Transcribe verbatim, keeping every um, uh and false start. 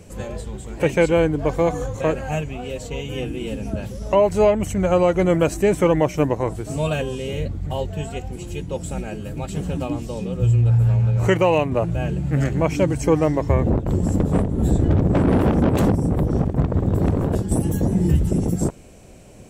Təkərlərində baxaq. Hər bir şey yerli yerində. Alıcılarımız üçün əlaqə nömrəsi deyil, sonra maşına baxaq biz. nol əlli altı yüz yetmiş iki doxsan əlli. Maşın Xırdalanda olur, özüm də Xırdalanda. Xırdalanda. Bəli. Maşına bir çöldən baxaq.